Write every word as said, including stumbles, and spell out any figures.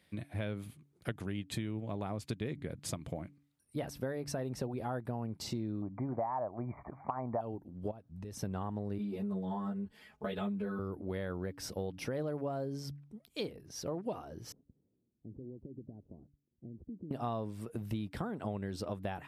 have agreed to allow us to dig at some point. Yes, very exciting. So we are going to do that, at least find out what this anomaly in the lawn right under where Rick's old trailer was is or was. And so we'll take it that far. And speaking of the current owners of that